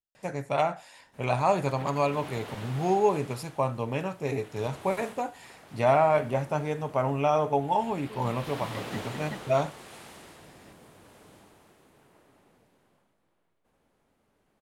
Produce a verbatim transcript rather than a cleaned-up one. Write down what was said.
que está relajado y está tomando algo que como un jugo y entonces cuando menos te, te das cuenta, ya, ya estás viendo para un lado con un ojo y con el otro para otro. Entonces estás